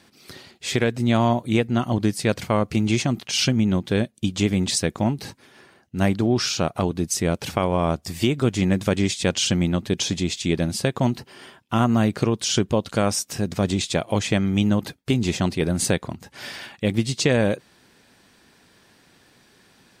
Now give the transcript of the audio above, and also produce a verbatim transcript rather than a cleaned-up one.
Średnio jedna audycja trwała pięćdziesiąt trzy minuty i dziewięć sekund. Najdłuższa audycja trwała dwie godziny dwadzieścia trzy minuty trzydzieści jeden sekund, a najkrótszy podcast dwadzieścia osiem minut pięćdziesiąt jeden sekund. Jak widzicie,